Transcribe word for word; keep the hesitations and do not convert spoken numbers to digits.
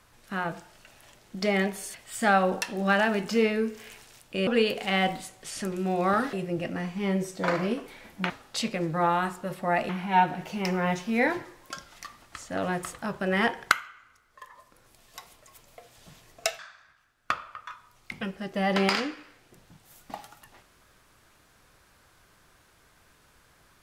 uh, dents. So what I would do is probably add some more, even get my hands dirty. Chicken broth before I have a can right here. So let's open that and put that in.